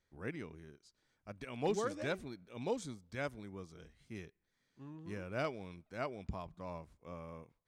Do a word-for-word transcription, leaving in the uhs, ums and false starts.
radio hits. I, Emotions definitely Emotions definitely was a hit. Mm-hmm. Yeah, that one that one popped off. Uh,